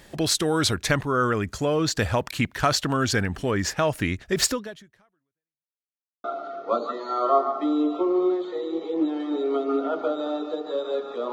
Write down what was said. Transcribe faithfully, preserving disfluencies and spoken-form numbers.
Mobile stores are temporarily closed to help keep customers and employees healthy. They've still got you covered.